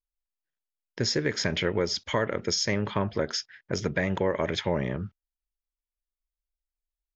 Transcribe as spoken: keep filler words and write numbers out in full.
The Civic Centre was part of the same complex as the Bangor Auditorium.